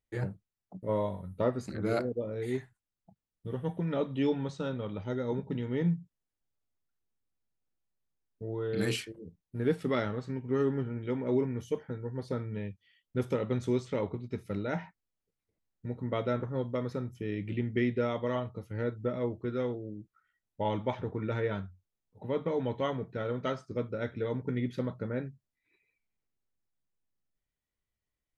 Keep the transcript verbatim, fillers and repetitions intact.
اه انت عارف اسكندريه لا. بقى ايه، نروح ممكن نقضي يوم مثلا ولا حاجه، او ممكن يومين ماشي. ونلف بقى. يعني مثلا ممكن نروح يوم اليوم اوله من الصبح، نروح مثلا نفطر البان سويسرا او كبده الفلاح. ممكن بعدها نروح نقعد بقى مثلا في جليم باي، ده عباره عن كافيهات بقى وكده و... وعلى البحر كلها يعني، كافيهات بقى ومطاعم وبتاع. لو انت عايز تتغدى اكل بقى ممكن نجيب سمك كمان.